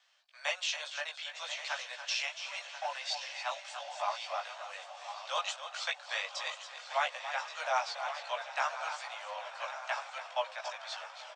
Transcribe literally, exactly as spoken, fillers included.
Mention as many people as you can in a genuine, honestly helpful, value-added way. Don't just clickbait it. Write a damn good article, record a damn good video, record a damn good podcast episode.